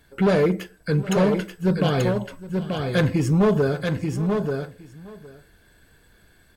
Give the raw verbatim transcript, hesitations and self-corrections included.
played and taught the buyer, and his mother and his mother